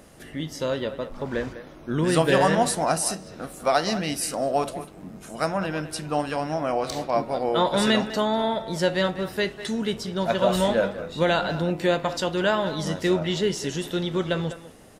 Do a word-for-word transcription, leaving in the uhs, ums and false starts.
fluide, ça, il n'y a pas de problème. Les environnements sont assez variés, mais on retrouve vraiment les mêmes types d'environnements, malheureusement, par rapport au. En, en même temps, ils avaient un peu fait tous les types d'environnements. Voilà, donc à partir de là, ils étaient obligés, c'est juste au niveau de la monstru.